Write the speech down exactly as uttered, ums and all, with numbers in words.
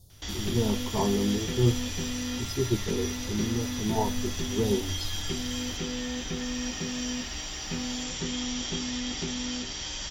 Yeah, Colin, because specifically in metamorphic range.